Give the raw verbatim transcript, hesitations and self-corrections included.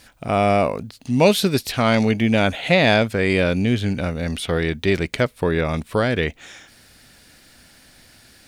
Uh, most of the time, we do not have a uh, news. And, uh, I'm sorry, a daily cut for you on Friday.